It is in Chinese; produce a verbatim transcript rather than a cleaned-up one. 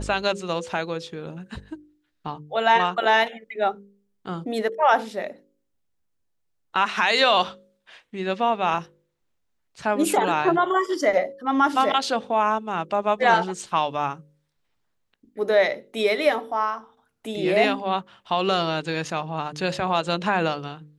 三个字都猜过去了。好，我来，哇我来，你这个，嗯米的爸爸是谁？啊，还有你的爸爸猜不你想出来，他妈妈是谁？他妈妈是谁？妈妈是花嘛，爸爸对啊，不能是草吧？不对，蝶恋花，蝶蝶恋花，好冷啊！这个笑话，这个笑话真太冷了。